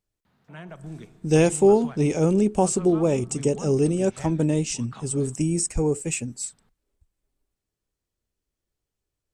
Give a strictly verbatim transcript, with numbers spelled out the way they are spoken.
Therefore, the only possible way to get a linear combination is with these coefficients.